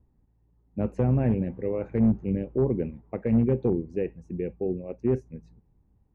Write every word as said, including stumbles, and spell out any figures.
Национальные правоохранительные органы пока не готовы взять на себя полную ответственность